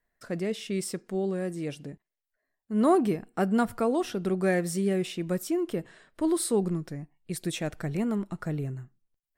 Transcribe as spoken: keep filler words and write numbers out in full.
сходящиеся полы одежды. Ноги, одна в калоше, другая в зияющей ботинке, полусогнутые и стучат коленом о колено.